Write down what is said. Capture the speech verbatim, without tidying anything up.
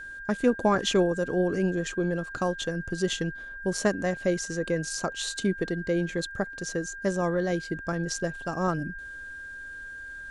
I feel quite sure that all English women of culture and position will set their faces against such stupid and dangerous practices as are related by Miss Leffler Arnim.